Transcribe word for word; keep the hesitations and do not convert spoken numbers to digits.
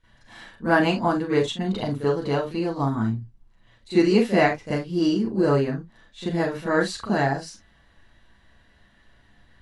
running on the Richmond and Philadelphia line, to the effect that he, William, should have a first-class